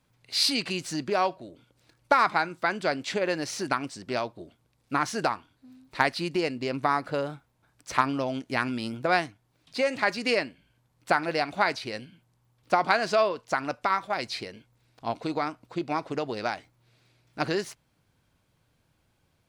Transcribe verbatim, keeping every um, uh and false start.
四支指标股，大盘反转确认的四档指标股，哪四档？台积电、联发科、长荣、阳明，对不对？今天台积电涨了两块钱，早盘的时候涨了八块钱，哦，开盘开盘开都不坏，那可是